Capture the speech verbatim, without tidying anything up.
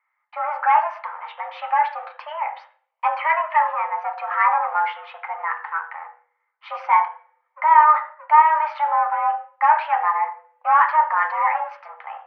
To his great astonishment, she burst into tears, and turning from him as if to hide an emotion she could not conquer, she said, "Go, go, Mister Mowbray, go to your mother. You ought to have gone to her instantly."